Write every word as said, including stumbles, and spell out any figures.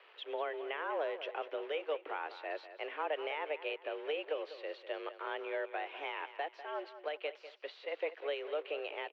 more knowledge of the legal process and how to navigate the legal system on your behalf. That sounds like it's specifically looking at